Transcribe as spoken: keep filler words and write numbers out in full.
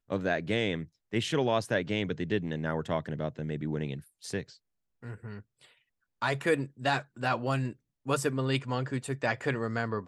of that game. They should have lost that game, but they didn't. And now we're talking about them maybe winning in six. Mm-hmm. I couldn't, that, that one, was it Malik Monk who took that? I couldn't remember,